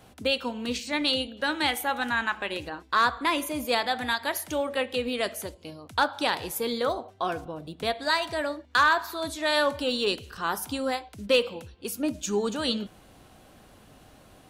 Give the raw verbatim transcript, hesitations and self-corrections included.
देखो मिश्रण एकदम ऐसा बनाना पड़ेगा। आप ना इसे ज्यादा बनाकर स्टोर करके भी रख सकते हो। अब क्या, इसे लो और बॉडी पे अप्लाई करो। आप सोच रहे हो कि ये खास क्यों है? देखो इसमें जो जो इन